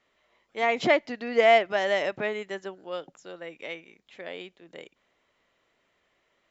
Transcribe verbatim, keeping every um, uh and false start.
ya I tried to do that but like apparently it doesn't work so like I try to like